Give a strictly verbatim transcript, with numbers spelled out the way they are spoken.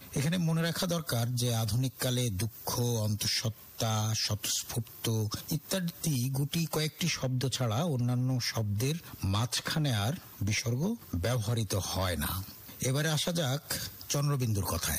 এখানে মনে রাখা দরকার যে আধুনিক কালে দুঃখ, অন্তঃসত্ত্বা, স্বতঃস্ফূর্ত ইত্যাদি গুটি কয়েকটি শব্দ ছাড়া অন্যান্য শব্দের মাঝখানে আর বিসর্গ ব্যবহৃত হয় না। এবারে আসা যাক চন্দ্রবিন্দুর কথায়।